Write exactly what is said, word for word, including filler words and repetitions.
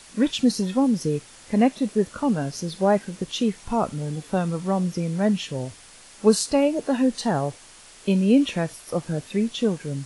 Rich Missus Romsey, connected with commerce as wife of the chief partner in the firm of Romsey and Renshaw, was staying at the hotel in the interests of her three children.